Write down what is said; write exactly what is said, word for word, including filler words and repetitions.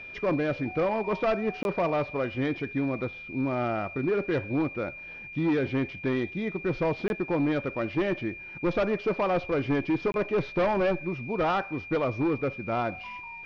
Começa então, eu gostaria que o senhor falasse para a gente aqui uma, das, uma primeira pergunta que a gente tem aqui, que o pessoal sempre comenta com a gente. Gostaria que o senhor falasse para a gente sobre a questão, né, dos buracos pelas ruas da cidade.